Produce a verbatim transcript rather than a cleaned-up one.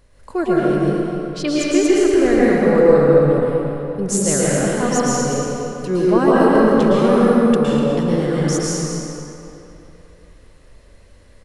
Quarter baby. She was busy preparing her board when Sarah, the housemaid, threw wide open the drawing room door and announced,